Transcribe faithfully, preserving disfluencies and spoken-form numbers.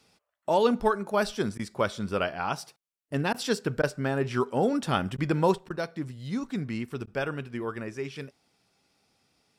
All important questions, these questions that I asked. And that's just to best manage your own time, to be the most productive you can be for the betterment of the organization